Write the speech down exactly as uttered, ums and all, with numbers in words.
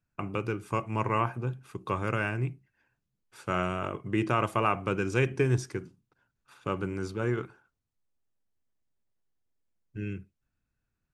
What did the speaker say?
بدل ف- مرة واحدة في القاهرة يعني. فبقيت أعرف ألعب بدل زي التنس كده. فبالنسبة لي. مم.